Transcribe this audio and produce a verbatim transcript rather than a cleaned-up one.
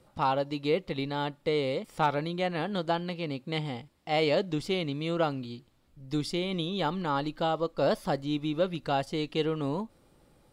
පාරදිගේ ටෙලිනාට්‍යයේ සරණි ගැන නොදන්න කෙනෙක් නැහැ. ඇය දුෂේනි මියුරංගි. දුෂේනි යම් නාලිකාවක සජීවීව විකාශය කෙරුණු